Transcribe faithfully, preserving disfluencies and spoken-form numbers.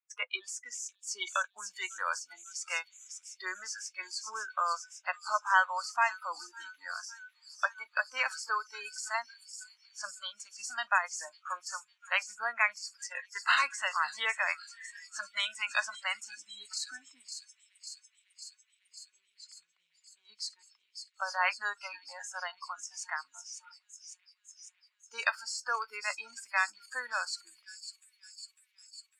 skal elskes til at udvikle os, men vi skal dømmes og skældes ud og have påpeget vores fejl for at udvikle os. Og det, og det at forstå, det er ikke sandt som den ene ting. Det er simpelthen bare ikke sandt. Punktum. Der er ikke, vi kan ikke engang diskutere det. Det er bare ikke sandt. Det virker ikke som den ene ting. Og som den anden ting, vi er ikke skyldige. Vi er ikke skyldige. Og der er ikke noget galt med os, så er der ingen grund til at skamme os. Det at forstå det hver eneste gang, vi føler os skyldige.